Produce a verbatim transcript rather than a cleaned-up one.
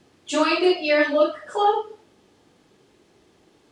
Joined your look club?